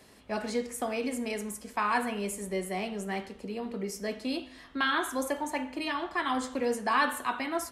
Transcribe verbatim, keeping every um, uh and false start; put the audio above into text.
Eu acredito que são eles mesmos que fazem esses desenhos, né, que criam tudo isso daqui, mas você consegue criar um canal de curiosidades apenas